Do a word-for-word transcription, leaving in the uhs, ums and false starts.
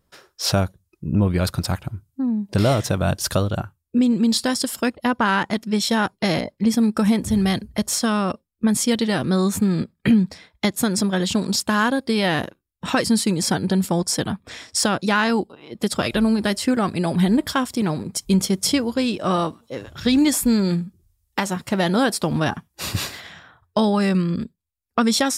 så må vi også kontakte ham. Mm. Det lader til at være et skred der. Min, min største frygt er bare, at hvis jeg uh, ligesom går hen til en mand, at så man siger det der med, sådan, at sådan som relationen starter, det er højst sandsynligt sådan, den fortsætter. Så jeg er jo, det tror jeg ikke, der er nogen, der er i tvivl om, enormt handlekraftig, enormt initiativrig, og øh, rimelig sådan, altså kan være noget af et stormvejr. og, øhm, og hvis jeg